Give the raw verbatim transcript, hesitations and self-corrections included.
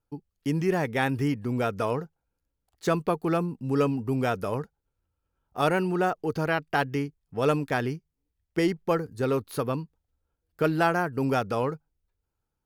इन्दिरा गान्धी डुङ्गा दौड, चम्पकुलम मुलम डुङ्गा दौड, अरनमुला उथरट्टाडी वल्लमकाली पेइप्पड जलोत्सवम, कल्लाडा डुङ्गा दौड